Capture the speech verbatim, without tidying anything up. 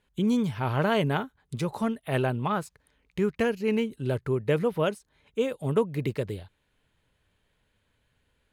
ᱤᱧᱤᱧ ᱦᱟᱦᱟᱲᱟ ᱮᱱᱟ ᱡᱚᱠᱷᱚᱱ ᱮᱞᱟᱱ ᱢᱟᱥᱠ ᱴᱩᱭᱴᱟᱨ ᱨᱤᱱᱤᱡ ᱞᱟᱹᱴᱩ ᱰᱮᱵᱷᱮᱞᱯᱟᱨᱥ ᱮ ᱚᱰᱚᱠ ᱜᱤᱰᱤ ᱠᱟᱫᱮᱭᱟ ᱾